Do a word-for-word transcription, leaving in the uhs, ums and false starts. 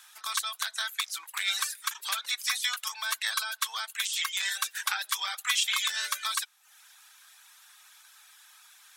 Cause of that I feel to grace. All the things you do, my girl, I do appreciate. I do appreciate. Cause